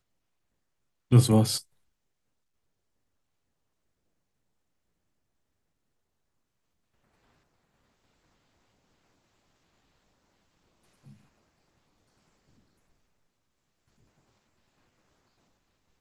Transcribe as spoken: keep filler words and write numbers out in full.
Das war's.